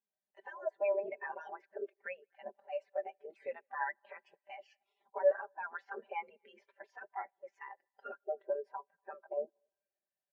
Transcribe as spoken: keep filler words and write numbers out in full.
The fellows we read about always come to grief in a place where they can shoot a bird, catch a fish, or knock over some handy beast for supper, he said, talking to himself for company.